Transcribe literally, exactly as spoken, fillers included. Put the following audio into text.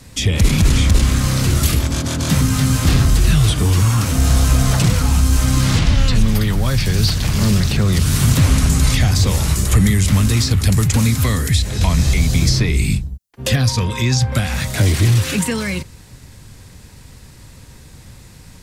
Change. What the hell's going on? Tell me where your wife is, or I'm gonna kill you. Castle premieres Monday, September twenty-first on A B C. Castle is back. How you feeling? Exhilarated.